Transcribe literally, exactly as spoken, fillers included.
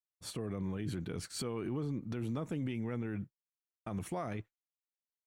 stored on Laserdisc. So it wasn't, there's nothing being rendered on the fly.